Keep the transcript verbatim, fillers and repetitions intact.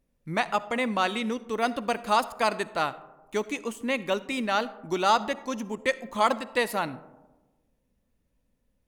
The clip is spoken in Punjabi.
ਮੈਂ ਆਪਣੇ ਮਾਲੀ ਨੂੰ ਤੁਰੰਤ ਬਰਖ਼ਾਸਤ ਕਰ ਦਿੱਤਾ ਕਿਉਂਕਿ ਉਸ ਨੇ ਗ਼ਲਤੀ ਨਾਲ ਗੁਲਾਬ ਦੇ ਕੁੱਝ ਬੂਟੇ ਉਖਾੜ ਦਿੱਤੇ ਸਨ।